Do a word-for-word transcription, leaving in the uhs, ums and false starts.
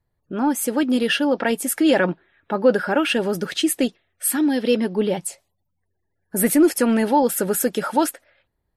Но сегодня решила пройти сквером. Погода хорошая, воздух чистый, самое время гулять. Затянув темные волосы в высокий хвост,